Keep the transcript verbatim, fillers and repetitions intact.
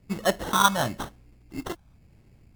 a comment.